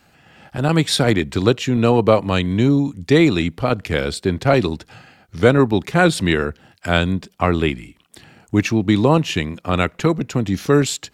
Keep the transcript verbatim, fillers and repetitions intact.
And I'm excited to let you know about my new daily podcast entitled Venerable Casimir and Our Lady, which will be launching on October twenty-first